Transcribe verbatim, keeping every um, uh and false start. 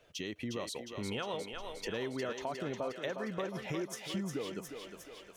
J P Russell. Today we are talking about Everybody Hates Hugo, the